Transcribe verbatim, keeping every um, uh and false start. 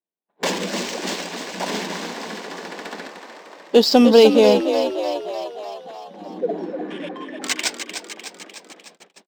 There's somebody here.